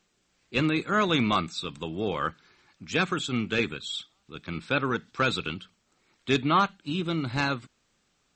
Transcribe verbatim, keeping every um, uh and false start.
In the early months of the war, Jefferson Davis, the Confederate president, did not even have